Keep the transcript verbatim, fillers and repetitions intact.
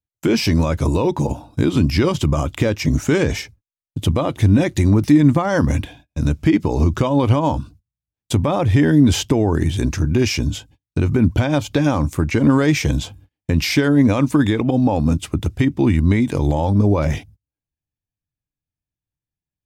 Fishing like a local isn't just about catching fish. It's about connecting with the environment and the people who call it home. It's about hearing the stories and traditions that have been passed down for generations and sharing unforgettable moments with the people you meet along the way.